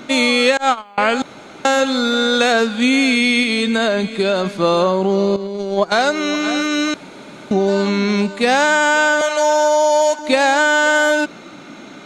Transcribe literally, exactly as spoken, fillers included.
ليعلم الذين كفروا أنهم كانوا كاذبين.